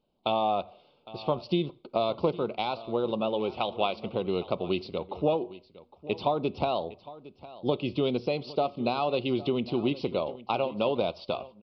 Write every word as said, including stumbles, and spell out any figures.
Uh, this is from Steve uh, Clifford, asked where LaMelo is health-wise compared to a couple weeks ago. Quote, it's hard to tell. Look, he's doing the same stuff now that he was doing two weeks ago. I don't know that stuff.